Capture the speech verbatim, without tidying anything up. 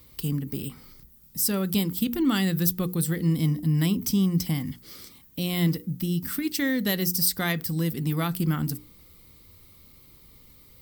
came to be. So again, keep in mind that this book was written in nineteen ten, and the creature that is described to live in the Rocky Mountains of